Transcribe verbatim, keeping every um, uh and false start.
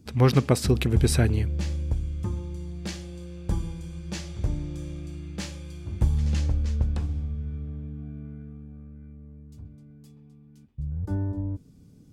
Можно по ссылке в описании.